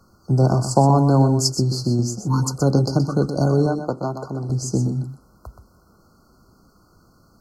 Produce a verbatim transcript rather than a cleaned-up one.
There are four known species, widespread in temperate area but not commonly seen.